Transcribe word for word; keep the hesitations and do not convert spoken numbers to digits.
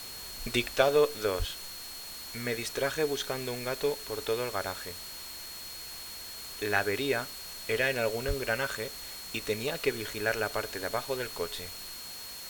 Dictado dos. Me distraje buscando un gato por todo el garaje. La avería era en algún engranaje y tenía que vigilar la parte de abajo del coche.